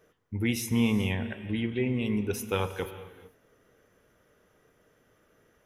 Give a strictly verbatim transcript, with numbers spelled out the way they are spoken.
Выяснение, выявление недостатков.